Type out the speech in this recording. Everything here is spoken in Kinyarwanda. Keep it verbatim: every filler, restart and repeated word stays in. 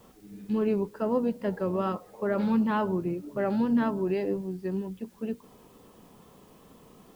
Muribuka abo bitaga ba Koramontabure, Koramontabure bivuze mu by'ukuri